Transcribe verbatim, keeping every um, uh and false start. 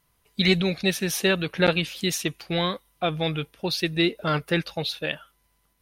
Il est donc nécessaire de clarifier ces points avant de procéder à un tel transfert.